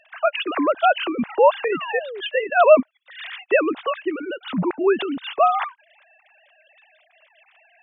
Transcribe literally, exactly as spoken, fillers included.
Wachstum und dazu im Vorfeld festzustellen, aber wir haben uns doch jemanden dazu geholt und zwar